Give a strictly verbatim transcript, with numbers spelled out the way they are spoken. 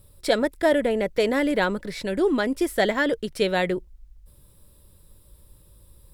చమత్కారుడైన తెనాలి రామకృష్ణుడు మంచి సలహాలు ఇచ్చేవాడు.